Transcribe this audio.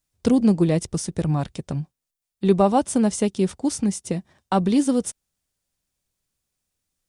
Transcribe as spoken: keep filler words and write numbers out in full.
Трудно гулять по супермаркетам. Любоваться на всякие вкусности, облизываться